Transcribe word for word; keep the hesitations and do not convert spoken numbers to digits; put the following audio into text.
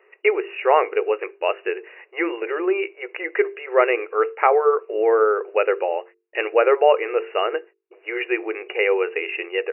It was strong, but it wasn't busted. You literally, you, you could be running Earth Power or Weather Ball, and Weather Ball in the sun usually wouldn't K O a Zacian, yet